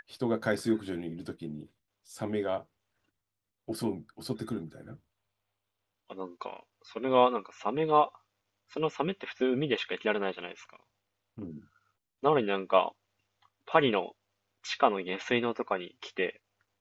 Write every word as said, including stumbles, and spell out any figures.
人が海水浴場にいるときにサメが襲う、襲ってくるみたいな。あ、なんか、それが、なんかサメが、そのサメって普通海でしか生きられないじゃないですか。うん。なのになんか、パリの地下の下水のとかに来て、